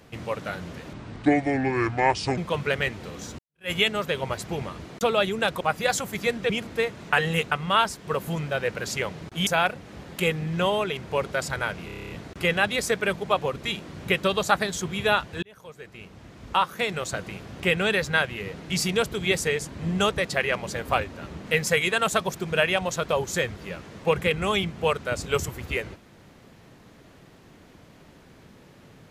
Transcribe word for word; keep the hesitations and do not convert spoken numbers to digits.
importante. Todo lo demás son complementos, rellenos de goma espuma. Solo hay una capacidad suficiente para irte a la más profunda depresión y pensar que no le importas a nadie, que nadie se preocupa por ti, que todos hacen su vida lejos de ti, ajenos a ti, que no eres nadie y si no estuvieses no te echaríamos en falta. Enseguida nos acostumbraríamos a tu ausencia, porque no importas lo suficiente.